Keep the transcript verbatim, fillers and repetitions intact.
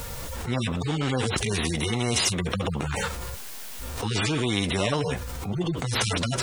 необдуманное воспроизведение себе подобных. Лживые идеалы будут насаждаться